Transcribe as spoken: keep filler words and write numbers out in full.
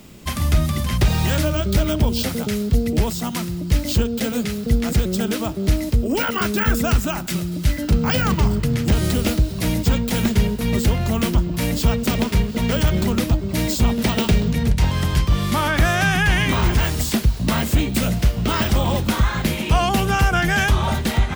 Where my dancers at? I am a Yakula, Chakala, Sokolaba, Shataba, Yakula, Sapala. My hands, my hands, my feet, my whole body.